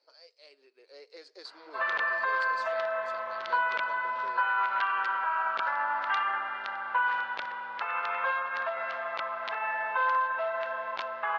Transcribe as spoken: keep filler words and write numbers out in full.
Es, es muy... Es, es, es, o sea, realmente, realmente...